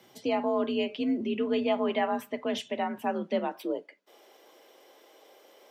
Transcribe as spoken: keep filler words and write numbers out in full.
Garestiago horiekin diru gehiago irabazteko esperantza dute batzuek.